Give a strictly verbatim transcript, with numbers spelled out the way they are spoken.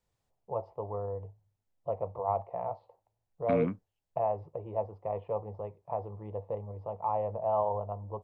what's the word, like a broadcast, right? Mm-hmm. As he has this guy show up and he's like, has him read a thing where he's like, I am L and I'm looking